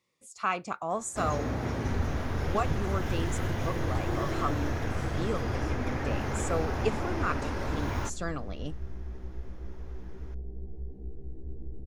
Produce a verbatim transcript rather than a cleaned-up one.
It's tied to also what your days could look like or how you feel within your days. So if we're not talking externally,